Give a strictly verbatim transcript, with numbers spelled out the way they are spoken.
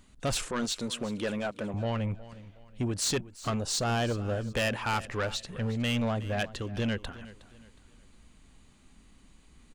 Thus, for instance, when getting up in the morning, he would sit on the side of the bed half-dressed and remain like that till dinner time.